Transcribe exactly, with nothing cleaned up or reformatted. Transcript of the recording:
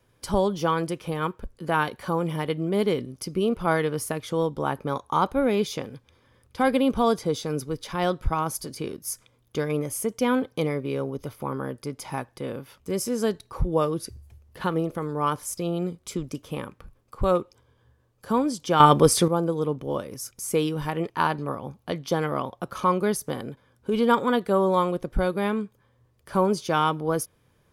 told John DeCamp that Cohn had admitted to being part of a sexual blackmail operation targeting politicians with child prostitutes during a sit-down interview with the former detective. This is a quote coming from Rothstein to DeCamp. Quote, Cohn's job was to run the little boys. Say you had an admiral, a general, a congressman who did not want to go along with the program. Cohn's job was